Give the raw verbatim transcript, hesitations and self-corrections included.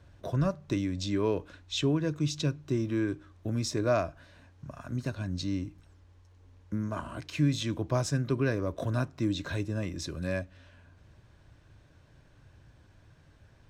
粉っていう字を省略しちゃっているお店が、まあ見た感じ、まあ きゅうじゅうごパーセント ぐらいは粉っていう字書いてないですよね。